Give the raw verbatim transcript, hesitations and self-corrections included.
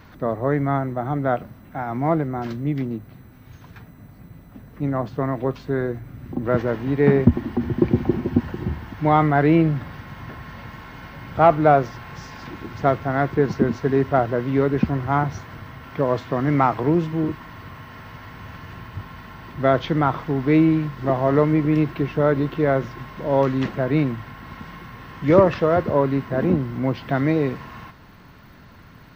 رفتارهای من و هم در اعمال من میبینید این آستان قدس رضویر معمرین قبل از سلطنت سلسله پهلوی یادشون هست که آستانه مغروز بود و چه مخروبه‌ای، و حالا میبینید که شاید یکی از عالی ترین یا شاید عالی ترین مجتمع